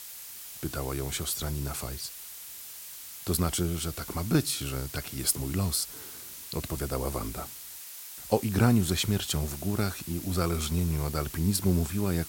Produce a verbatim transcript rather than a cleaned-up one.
Pytała ją siostra Nina Fajs. To znaczy, że tak ma być, że taki jest mój los, odpowiadała Wanda. O igraniu ze śmiercią w górach i uzależnieniu od alpinizmu mówiła jak